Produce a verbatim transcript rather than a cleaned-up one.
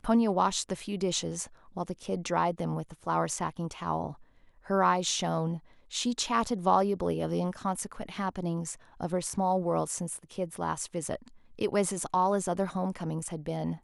Ponya washed the few dishes while the kid dried them with the flour-sacking towel. Her eyes shone. She chatted volubly of the inconsequent happenings of her small world since the kid's last visit. It was as all his other homecomings had been.